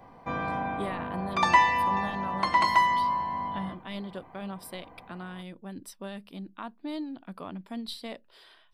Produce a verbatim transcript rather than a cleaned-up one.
Yeah, and then from then I left. Um, I ended up going off sick and I went to work in admin. I got an apprenticeship.